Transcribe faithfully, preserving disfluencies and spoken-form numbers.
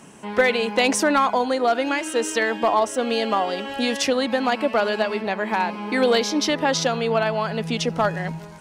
Brady, thanks for not only loving my sister, but also me and Molly. You've truly been like a brother that we've never had. Your relationship has shown me what I want in a future partner.